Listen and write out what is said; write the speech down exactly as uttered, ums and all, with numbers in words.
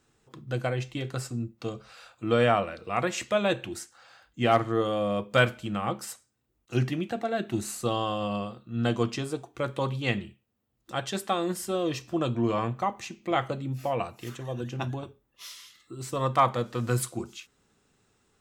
de care știe că sunt loiale. Îl are și pe Letus. Iar Pertinax îl trimite pe Letus să negocieze cu pretorienii. Acesta însă își pune gluia în cap și pleacă din palat. E ceva de genul, bă, sănătate, te descurci.